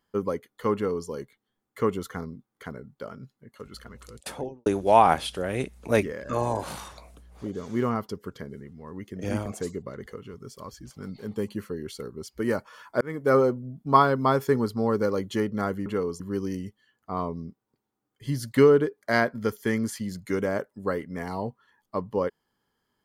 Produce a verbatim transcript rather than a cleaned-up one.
like Kojo's like Kojo's kind of kind of done. Like, Kojo's kind of cooked. Totally washed, right? Like, yeah. oh, we don't we don't have to pretend anymore. We can yeah. we can say goodbye to Kojo this offseason, and, and thank you for your service. But yeah, I think that my my thing was more that like Jaden Ivey Joe is really um he's good at the things he's good at right now, uh, but